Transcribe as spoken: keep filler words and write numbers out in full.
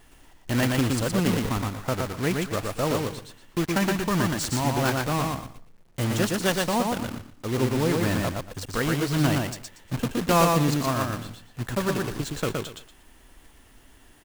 and they came suddenly upon a crowd of great rough fellows who were trying to torment a small black dog. And just as I saw them, a little boy ran up as brave as a knight, and took the dog in his arms, and covered it with his coat.